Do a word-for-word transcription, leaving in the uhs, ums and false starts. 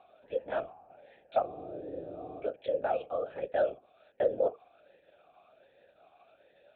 Việt Nam trong đợt trận bày ở hai tầng, tầng một